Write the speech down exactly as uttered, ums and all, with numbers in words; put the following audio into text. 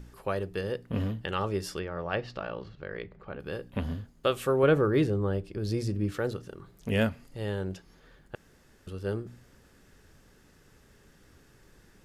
quite a bit, mm-hmm. and obviously our lifestyles vary quite a bit. Mm-hmm. But for whatever reason, like, it was easy to be friends with him. Yeah. And I was with him.